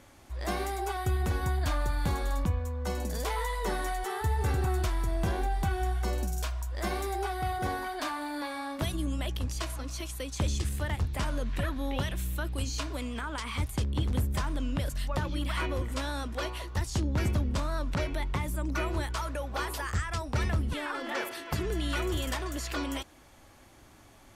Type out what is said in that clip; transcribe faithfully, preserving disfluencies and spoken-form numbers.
When you making checks on checks, they chase you for that dollar bill. But where the fuck was you when all I had to eat was dollar meals? Thought we'd have a run, boy, thought you was the one, boy. But as I'm growing older, wiser, I don't want no young ones. Too many on me and I don't discriminate.